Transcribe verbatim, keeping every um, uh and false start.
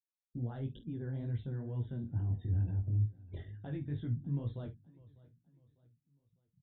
like either Anderson or Wilson. I don't see that happening. I think this would most like